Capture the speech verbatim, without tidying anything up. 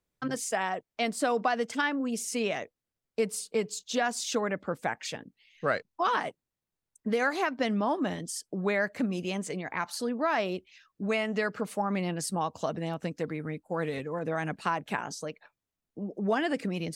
on the set. And so by the time we see it, it's it's just short of perfection. Right. But there have been moments where comedians, and you're absolutely right, when they're performing in a small club and they don't think they're being recorded, or they're on a podcast. Like one of the comedians